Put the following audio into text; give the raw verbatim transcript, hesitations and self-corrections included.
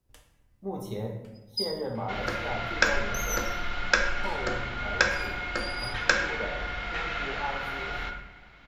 目前，现任马来西亚最高元首后来自韩国的东布阿兹